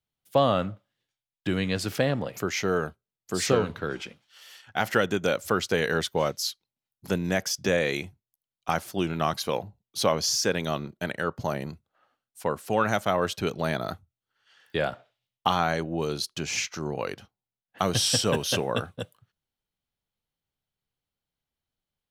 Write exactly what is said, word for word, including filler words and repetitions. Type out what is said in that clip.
fun doing as a family. For sure. For so sure. So encouraging. After I did that first day of air squats, the next day I flew to Knoxville. So I was sitting on an airplane for four and a half hours to Atlanta. Yeah. I was destroyed. I was so sore.